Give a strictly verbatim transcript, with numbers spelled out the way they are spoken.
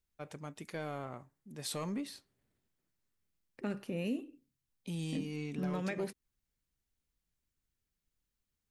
la temática de zombies. Ok. Y la No me última, gusta.